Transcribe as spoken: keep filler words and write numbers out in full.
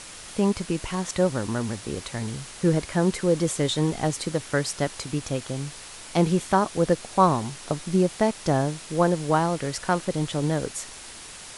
"Thing to be passed over," murmured the attorney, who had come to a decision as to the first step to be taken. And he thought with a qualm of the effect of one of Wilder's confidential notes.